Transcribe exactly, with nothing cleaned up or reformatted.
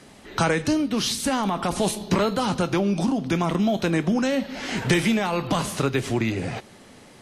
care, dându-și seama că a fost prădată de un grup de marmote nebune, devine albastră de furie.